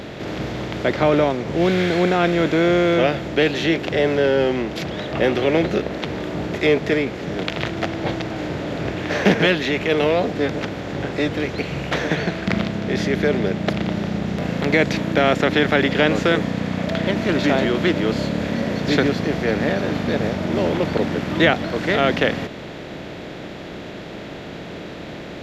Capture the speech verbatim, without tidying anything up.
Like how long? Un, un año de... Ah, Belgique en, um, en Holland en drie. Belgique en Holland en drie. Ist hier vermehrt. Gut, da ist auf jeden Fall die Grenze. Video, Videos. Videos in Verheer en Verheer. No, no problem. Ja, okay. Okay.